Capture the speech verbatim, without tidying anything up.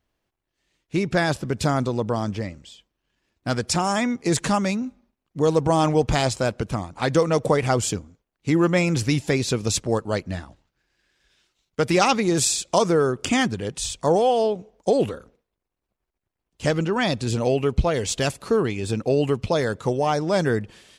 He passed the baton to LeBron James. Now, the time is coming where LeBron will pass that baton. I don't know quite how soon. He remains the face of the sport right now. But the obvious other candidates are all older. Kevin Durant is an older player. Steph Curry is an older player. Kawhi Leonard